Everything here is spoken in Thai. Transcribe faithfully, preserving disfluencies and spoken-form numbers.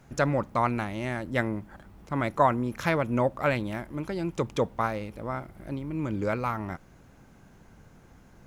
จะหมดตอนไหนอ่ะอย่างสมัยก่อนมีไข้หวัดนกอะไรเงี้ยมันก็ยังจบจบไปแต่ว่าอันนี้มันเหมือนเรื้อรังอ่ะ